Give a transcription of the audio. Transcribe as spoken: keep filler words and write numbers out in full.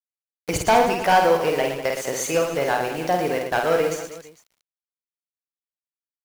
Está ubicado en la intersección de la Avenida Libertadores